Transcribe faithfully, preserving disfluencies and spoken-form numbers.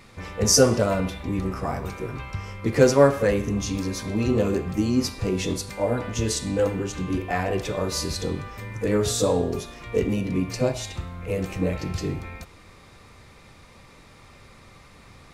And sometimes we even cry with them. Because of our faith in Jesus, we know that these patients aren't just numbers to be added to our system. They are souls that need to be touched and connected to.